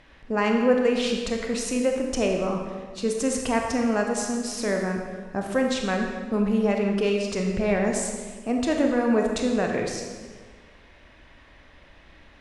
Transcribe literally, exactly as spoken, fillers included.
Languidly she took her seat at the table, just as Captain Levison's servant, a Frenchman whom he had engaged in Paris, entered the room with two letters.